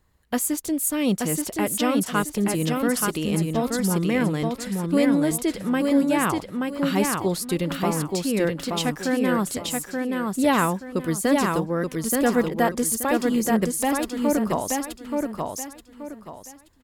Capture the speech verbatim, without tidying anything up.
assistant scientist assistant at Johns Hopkins University in Baltimore, Maryland, who enlisted Michael Yao, a high school student volunteer, to check her analysis. Yao, who presented the work, discovered that despite using the best protocols,